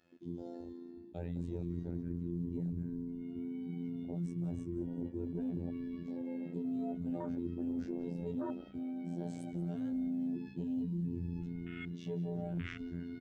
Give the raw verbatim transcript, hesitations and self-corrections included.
Parindiam karena dunia спасибо благодаря и неуклюжий плюшевый зверек за странным именем Чебурашка.